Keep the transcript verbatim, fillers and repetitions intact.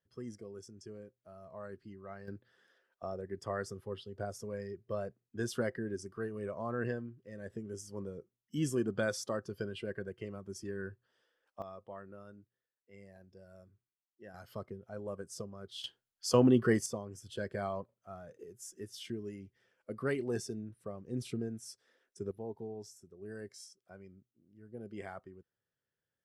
Please go listen to it. Uh, R I P Ryan. Uh, their guitarist unfortunately passed away, but this record is a great way to honor him. And I think this is one of the easily the best start to finish record that came out this year, uh, bar none. And uh, yeah, I fucking I love it so much. So many great songs to check out. Uh, it's it's truly a great listen from instruments to the vocals to the lyrics. I mean, you're gonna be happy with.